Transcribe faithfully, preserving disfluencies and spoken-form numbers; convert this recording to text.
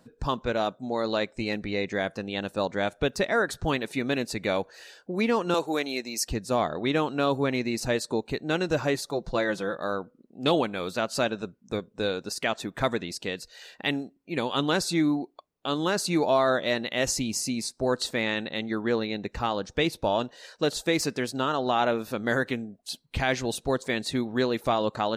pump it up more like the N B A draft and the N F L draft. But to Eric's point a few minutes ago, we don't know who any of these kids are. We don't know who any of these high school kids, none of the high school players are, are no one knows outside of the, the, the, the scouts who cover these kids. And, you know, unless you, unless you are an S E C sports fan and you're really into college baseball, and let's face it, there's not a lot of American casual sports fans who really follow college